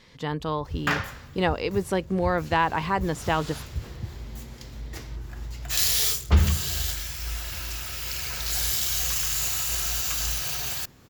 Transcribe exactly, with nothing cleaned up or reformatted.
gentle. He, you know, it was like more of that. I had nostalgia.